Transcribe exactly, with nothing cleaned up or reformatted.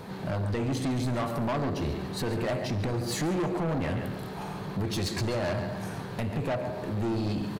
Um, they used to use it in ophthalmology, so they could actually go through your cornea, which is clear, and pick up the